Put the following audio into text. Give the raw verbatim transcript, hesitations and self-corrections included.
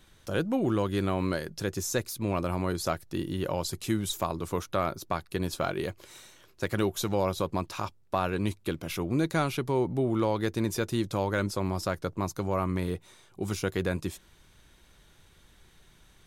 Det är ett bolag inom trettiosex månader har man ju sagt i, i A C Qs fall, då första spacken i Sverige. Sen kan det också vara så att man tappar nyckelpersoner kanske på bolaget, initiativtagaren som har sagt att man ska vara med och försöka identifiera